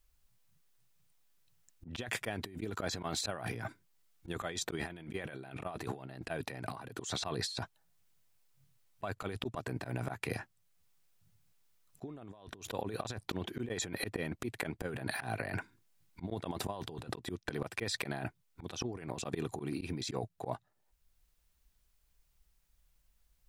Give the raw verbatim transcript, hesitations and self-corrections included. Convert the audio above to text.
Jack kääntyi vilkaisemaan Sarahia, joka istui hänen vierellään raatihuoneen täyteen ahdetussa salissa. Paikka oli tupaten täynnä väkeä. Kunnanvaltuusto oli asettunut yleisön eteen pitkän pöydän ääreen. Muutamat valtuutetut juttelivat keskenään, mutta suurin osa vilkuili ihmisjoukkoa.